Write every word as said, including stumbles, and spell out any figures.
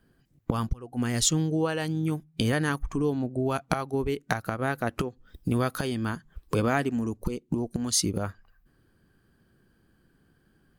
Wampologoma yasunguwala nnyo era n'akutula omuguwa agobe akaba akato ne Wakayima bwe baali mu lukwe lw'okumusiba.